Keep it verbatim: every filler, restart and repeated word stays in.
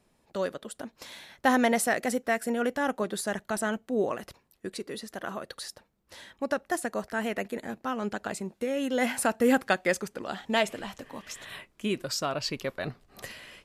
toivotusta. Tähän mennessä käsittääkseni oli tarkoitus saada kasaan puolet yksityisestä rahoituksesta. Mutta tässä kohtaa heitänkin pallon takaisin teille. Saatte jatkaa keskustelua näistä lähtökohdista. Kiitos Saara Shikeben.